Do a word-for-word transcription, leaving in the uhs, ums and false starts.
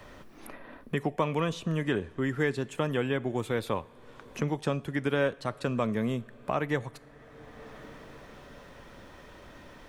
미 국방부는 십육 일 의회에 제출한 연례 보고서에서 중국 전투기들의 작전 반경이 빠르게 확